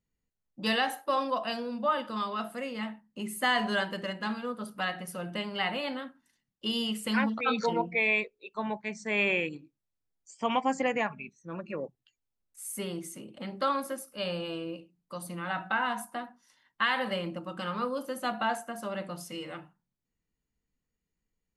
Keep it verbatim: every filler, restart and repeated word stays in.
Yo las pongo en un bol con agua fría y sal durante treinta minutos para que suelten la arena y se Ah, sí, enjuagan y como bien. que, y como que se, son más fáciles de abrir, si no me equivoco. Sí, sí. Entonces, eh, cocino la pasta ardente porque no me gusta esa pasta sobrecocida.